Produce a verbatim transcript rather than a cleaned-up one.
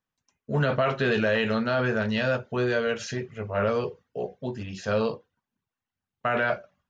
Una parte de la aeronave dañada puede haberse reparado o utilizado para